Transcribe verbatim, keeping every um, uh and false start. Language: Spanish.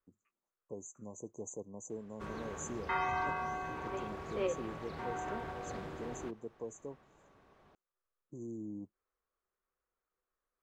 pues no sé qué hacer, no sé, no, no me decido. Porque me quiero sí. subir de puesto, o sea, me quiero subir de puesto y